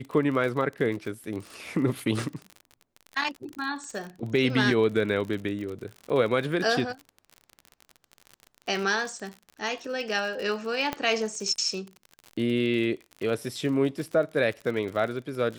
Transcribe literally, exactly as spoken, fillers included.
ícone mais marcante, assim, no fim. Ai, que massa. O Baby massa. Yoda, né? O bebê Yoda. Oh, é mó divertido. Uhum. É massa? Ai, que legal. Eu vou ir atrás de assistir. E eu assisti muito Star Trek também, vários episódios